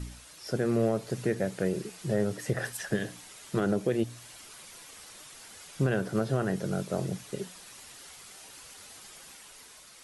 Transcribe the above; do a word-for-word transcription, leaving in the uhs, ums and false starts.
それもちょっというかやっぱり大学生活まあ残りまでは楽しまないとなとは思って